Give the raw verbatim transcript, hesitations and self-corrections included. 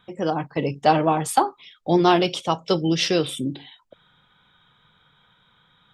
ne kadar karakter varsa onlarla kitapta buluşuyorsun.